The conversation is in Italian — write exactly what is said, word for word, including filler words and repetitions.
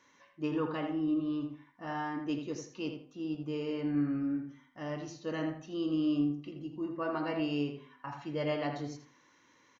dei localini, eh, dei chioschetti, dei mh, eh, ristorantini che- di cui poi magari affiderei la gestione